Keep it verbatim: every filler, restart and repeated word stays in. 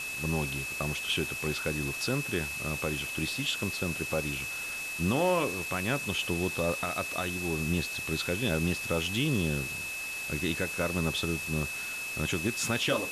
многие, потому что все это происходило в центре Парижа, в туристическом центре Парижа. Но понятно, что вот о, о, о его месте происхождения, о месте рождения, и как Кармен абсолютно четко говорит, сначала